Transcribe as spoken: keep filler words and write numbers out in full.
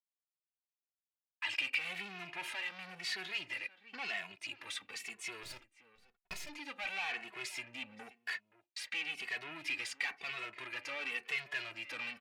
Anche Kevin non può fare a meno di sorridere. Non è un tipo superstizioso. Ha sentito parlare di questi D-Book, spiriti caduti che scappano dal purgatorio e tentano di tormentare